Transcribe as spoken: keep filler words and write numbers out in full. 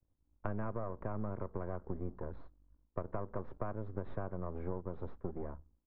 Anava al camp a arreplegar collites, per tal que els pares deixaren els joves estudiar.